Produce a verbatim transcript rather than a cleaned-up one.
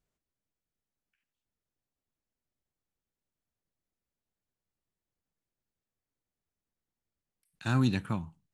Ah oui, d'accord.